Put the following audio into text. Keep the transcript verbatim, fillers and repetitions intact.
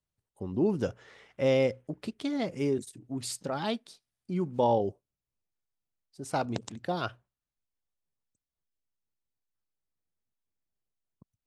com dúvida, é, o que que é esse, o strike e o ball? Você sabe me explicar?